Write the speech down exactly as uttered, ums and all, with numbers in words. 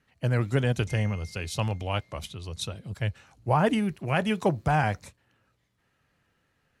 and they were good entertainment, let's say, summer blockbusters, let's say, okay? Why do you why do you go back